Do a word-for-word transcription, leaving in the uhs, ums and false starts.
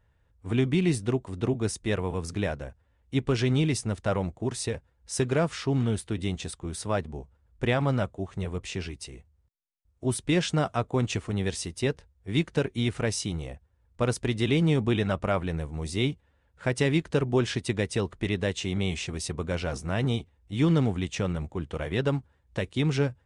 Влюбились друг в друга с первого взгляда и поженились на втором курсе, сыграв шумную студенческую свадьбу прямо на кухне в общежитии. Успешно окончив университет, Виктор и Ефросинья по распределению были направлены в музей, хотя Виктор больше тяготел к передаче имеющегося багажа знаний юным увлеченным культуроведам, таким же,